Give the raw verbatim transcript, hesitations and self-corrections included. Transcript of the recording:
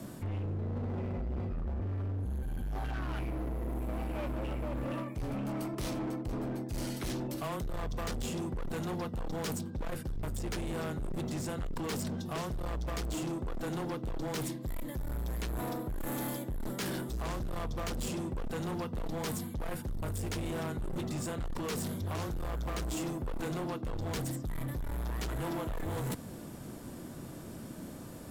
I don't know about you, but I know what I want. Wife, material, no be designer clothes. I don't know about you, but I know what I want. I know, I know, I don't know about you, but I know what I want. Wife, material, no be designer clothes. I don't know about you, but I know what I want. I know what I want.